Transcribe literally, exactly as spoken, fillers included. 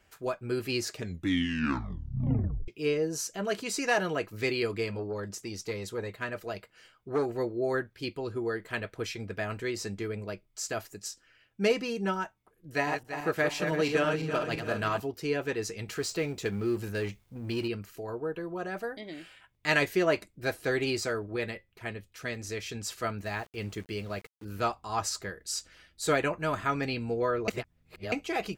what movies can be is. And like you see that in like video game awards these days, where they kind of like will reward people who are kind of pushing the boundaries and doing like stuff that's maybe not that, that professionally done, but like the novelty of it is interesting to move the medium forward or whatever. Mm-hmm. And I feel like the thirties are when it kind of transitions from that into being like the Oscars. So I don't know how many more like I think Jackie